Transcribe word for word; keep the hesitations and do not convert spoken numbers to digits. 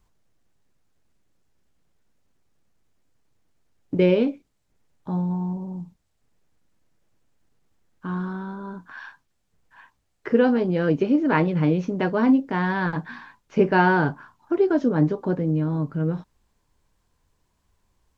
네. 어, 아, 그러면요. 이제 헬스 많이 다니신다고 하니까 제가 허리가 좀 안 좋거든요. 그러면